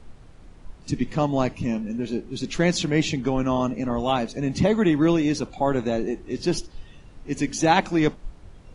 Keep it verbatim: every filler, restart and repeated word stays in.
to become like Him, and there's a there's a transformation going on in our lives, and integrity really is a part of that. It, it's just it's exactly a